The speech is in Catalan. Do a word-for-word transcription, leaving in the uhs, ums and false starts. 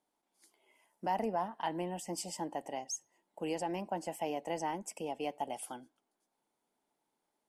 Va arribar el mil nou-cents seixanta-tres, curiosament quan ja feia tres anys que hi havia telèfon.